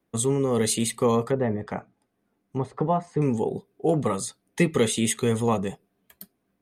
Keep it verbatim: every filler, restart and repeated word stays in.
розумного російського академіка: «Москва – символ, образ, тип російської влади»